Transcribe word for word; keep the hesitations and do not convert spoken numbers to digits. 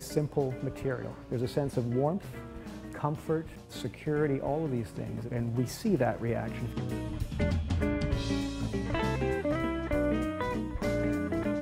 simple material. There's a sense of warmth, comfort, security, all of these things, and we see that reaction.